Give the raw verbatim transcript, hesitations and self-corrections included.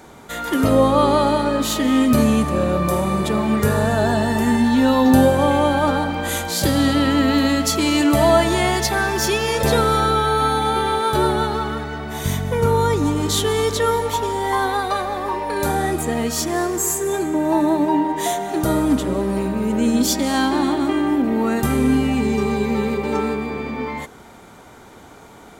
若是你的梦中仍有我，拾起落叶藏心中，落叶水中飘，满载相思梦，梦中与你相偎。